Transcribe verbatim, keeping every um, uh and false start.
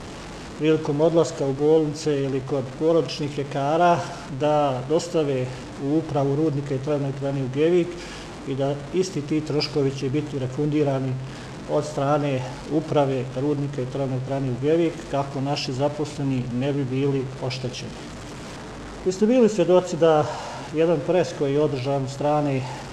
prilikom odlaska u bolnice ili kod porodičnih ljekara da dostave u upravu rudnika i termoelektrane Ugljevik i da isti ti troškovi će biti refundirani od strane uprave rudnika i termoelektrane Ugljevik kako naši zaposleni ne bi bili oštećeni. Vi ste bili svjedoci da jedan pres koji je održan od strane